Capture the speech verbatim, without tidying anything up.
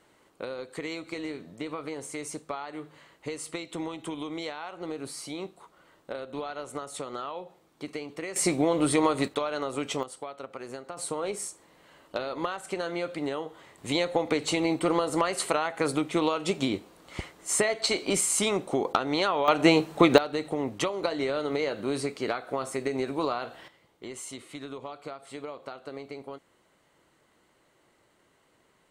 Uh, creio que ele deva vencer esse páreo. Respeito muito o Lumiar, número cinco, uh, do Aras Nacional, que tem três segundos e uma vitória nas últimas quatro apresentações, uh, mas que, na minha opinião, vinha competindo em turmas mais fracas do que o Lord Gui. sete e cinco, a minha ordem. Cuidado aí com John Galliano, meia dúzia, que irá com a Cedenir Goulart. Esse filho do Rock Off Gibraltar também tem conta.